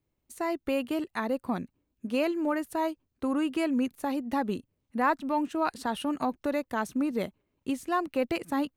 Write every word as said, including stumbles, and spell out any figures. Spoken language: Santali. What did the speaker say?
ᱜᱮᱞᱟᱨᱮᱥᱟᱭ ᱯᱮᱜᱮᱞ ᱟᱨᱮ ᱠᱷᱚᱱ ᱜᱮᱞᱢᱚᱲᱮᱥᱟᱭ ᱛᱩᱨᱩᱭᱜᱮᱞ ᱢᱤᱛ ᱥᱟᱹᱦᱤᱛ ᱫᱷᱟᱹᱵᱤᱡ ᱨᱟᱡᱽᱵᱚᱝᱥᱚᱣᱟᱜ ᱥᱟᱥᱚᱱ ᱚᱠᱛᱚ ᱨᱮ ᱠᱟᱥᱢᱤᱨ ᱨᱮ ᱤᱥᱞᱟᱢ ᱠᱮᱴᱮᱡ ᱥᱟᱸᱦᱤᱡ